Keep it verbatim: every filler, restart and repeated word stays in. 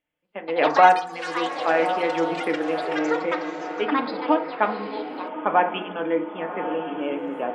मैंने अब्बास ने मुझे इंस्पायर किया, जो भी सिविल इंजीनियर थे, लेकिन बहुत कम खवातीन और लड़कियां सिविल इंजीनियरिंग में जाती